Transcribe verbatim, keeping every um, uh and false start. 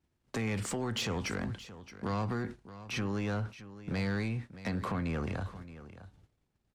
They had four children, Robert, Julia, Mary, and Cornelia.